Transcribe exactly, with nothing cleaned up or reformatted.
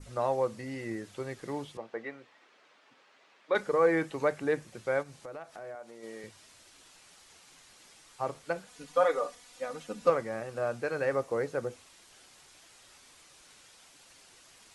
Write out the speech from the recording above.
نعوض بيه توني كروس، محتاجين باك رايت وباك ليفت فاهم، فلا يعني حرف لا مش الدرجة، يعني مش الدرجة، يعني احنا عندنا لعيبة كويسة بس